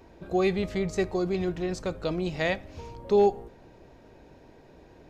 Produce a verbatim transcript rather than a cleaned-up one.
कोई भी फीड से कोई भी न्यूट्रिएंट्स का कमी है तो